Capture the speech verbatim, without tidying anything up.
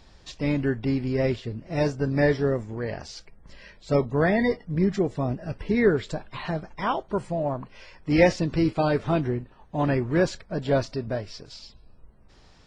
standard deviation as the measure of risk. So Granite Mutual Fund appears to have outperformed the S and P five hundred on a risk-adjusted basis.